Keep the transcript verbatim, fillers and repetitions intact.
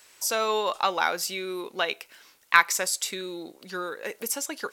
Also allows you like access to your, it says like your